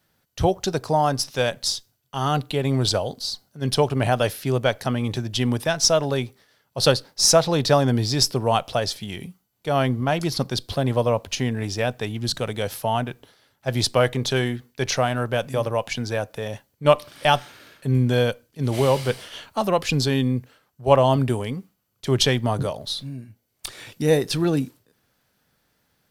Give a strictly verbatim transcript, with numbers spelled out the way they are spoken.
talk to the clients that aren't getting results and then talk to them how they feel about coming into the gym without subtly, also subtly telling them, is this the right place for you? Going, maybe it's not, there's plenty of other opportunities out there. You've just got to go find it. Have you spoken to the trainer about the other options out there? Not out in the in the world, but other options in what I'm doing to achieve my goals. Mm. Yeah, it's really